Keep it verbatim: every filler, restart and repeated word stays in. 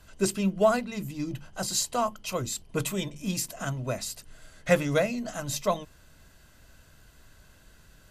that's been widely viewed as a stark choice between east and west. Heavy rain and strong